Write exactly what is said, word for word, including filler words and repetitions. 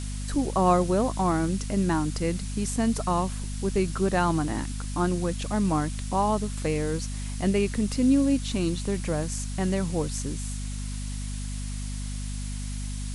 who are well armed and mounted, he sent off with a good almanac, on which are marked all the fairs, and they continually changed their dress and their horses.